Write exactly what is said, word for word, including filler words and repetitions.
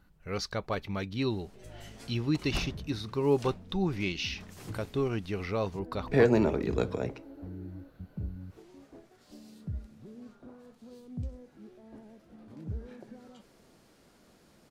раскопать могилу и вытащить из гроба ту вещь, которую держал в руках покойник.